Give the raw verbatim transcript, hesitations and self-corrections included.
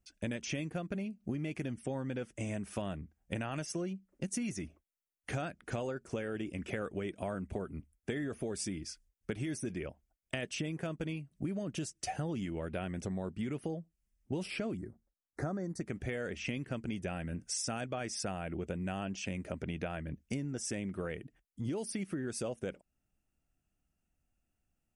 And at Shane Company, we make it informative and fun. And honestly, it's easy. Cut, color, clarity, and carat weight are important. They're your four C's. But here's the deal. At Shane Company, we won't just tell you our diamonds are more beautiful. We'll show you. Come in to compare a Shane Company diamond side by side with a non-Shane Company diamond in the same grade. You'll see for yourself that